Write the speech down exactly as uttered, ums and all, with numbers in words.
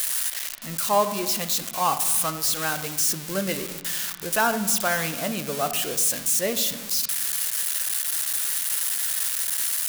and called the attention off from the surrounding sublimity without inspiring any voluptuous sensations.